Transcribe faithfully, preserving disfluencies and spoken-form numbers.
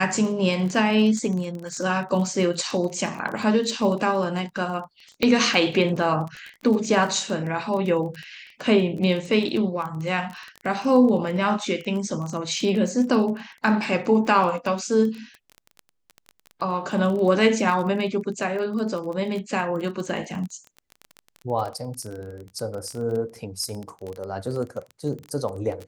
他今年在新年的时候啊，公司有抽奖啊，然后他就抽到了那个一个海边的度假村，然后有可以免费一晚这样，然后我们要决定什么时候去，可是都安排不到诶，都是呃，可能我在家，我妹妹就不在，又或者我妹妹在，我就不在这样子。哇，这样子真的是挺辛苦的啦，就是可就是这种两